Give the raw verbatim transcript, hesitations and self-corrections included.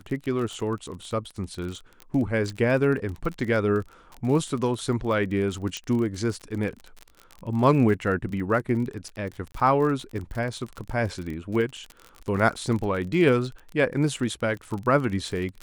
particular sorts of substances, who has gathered and put together most of those simple ideas which do exist in it, among which are to be reckoned its active powers and passive capacities, which, though not simple ideas, yet in this respect, for brevity's sake,